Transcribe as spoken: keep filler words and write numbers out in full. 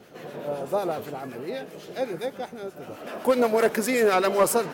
ضالة في العملية، لذلك احنا كنا مركزين على مواصلة